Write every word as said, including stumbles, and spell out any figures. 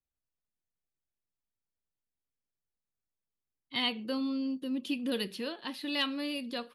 একদম, তুমি ঠিক ধরেছো। আসলে আমি যখন